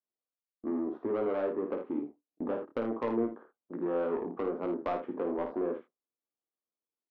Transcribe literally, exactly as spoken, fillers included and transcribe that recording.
Steven Wright je taký deadpan komik, kde úplne sa mi páči ten vlastne